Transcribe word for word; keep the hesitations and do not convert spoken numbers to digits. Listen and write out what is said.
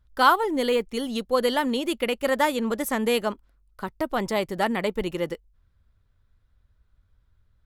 காவல் நிலையத்தில் இப்போதெல்லாம் நீதி கிடைக்கிறதா என்பது சந்தேகம். கட்ட பஞ்சாயத்துதான் நடைபெறுகிறது.